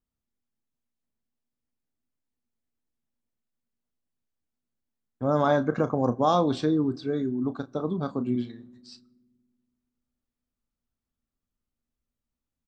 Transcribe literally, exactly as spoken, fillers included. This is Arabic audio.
انا معايا البيك رقم أربعة، وشي وتري ولوكا اتاخدوا، هاخد جي جي.